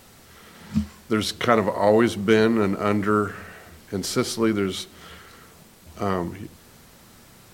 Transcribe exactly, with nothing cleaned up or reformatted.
There's kind of always been an under, in Sicily there's, um,